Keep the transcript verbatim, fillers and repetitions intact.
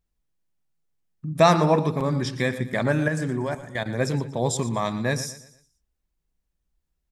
الدعم برضه كمان مش كافي، كمان لازم الواحد يعني لازم التواصل مع الناس